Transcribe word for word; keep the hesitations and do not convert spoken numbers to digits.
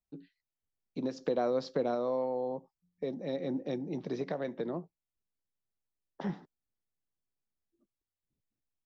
inesperado, esperado en, en, en, intrínsecamente, ¿no?